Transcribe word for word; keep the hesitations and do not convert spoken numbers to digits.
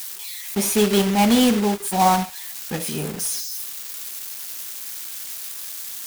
receiving many lukewarm reviews.